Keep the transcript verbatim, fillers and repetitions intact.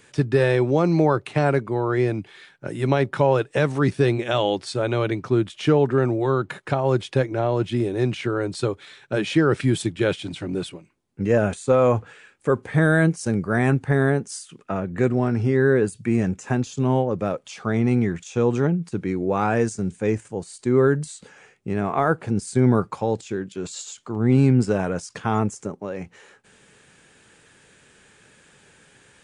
today, one more category, and uh, you might call it everything else. I know it includes children, work, college technology, and insurance. So uh, share a few suggestions from this one. Yeah, so for parents and grandparents, a good one here is be intentional about training your children to be wise and faithful stewards. You know, our consumer culture just screams at us constantly